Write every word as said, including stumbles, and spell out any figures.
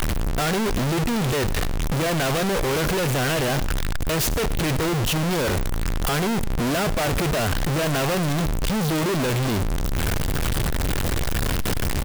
आणि little death या नावाने ओळखल्या जाणाऱ्या एस्पेक्ट्रिटो ज्युनियर आणि ला पार्किटा या नावांनी ही जोडी लढली.